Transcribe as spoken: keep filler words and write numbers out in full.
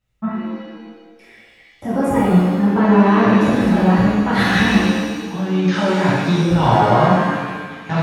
เธอก็ใส่น้ำปลาร้าฉันคิดถึงแต่ร้านน้ำปลา เฮ้ยเธออยากกินเหรอ